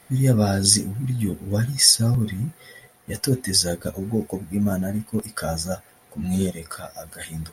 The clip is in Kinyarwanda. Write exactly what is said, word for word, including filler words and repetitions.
buriya bazi uburyo uwari Sawuli yatotezaga ubwoko bw'Imana ariko ikaza kumwiyereka agahinduka